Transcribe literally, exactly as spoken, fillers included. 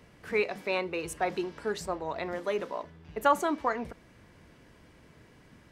create a fan base by being personable and relatable. It's also important for